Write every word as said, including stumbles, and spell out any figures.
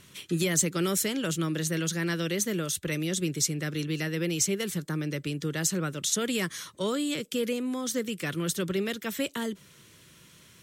Ya se conocen los nombres de los ganadores de los premios veinticinco de abril Vila de Benissa y del certamen de pintura Salvador Soria. Hoy queremos dedicar nuestro primer café al